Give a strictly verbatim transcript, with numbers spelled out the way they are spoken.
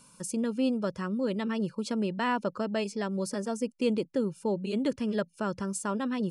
Synovin vào tháng mười năm hai nghìn không trăm mười ba và Coinbase là một sàn giao dịch tiền điện tử phổ biến được thành lập vào tháng sáu năm hai nghìn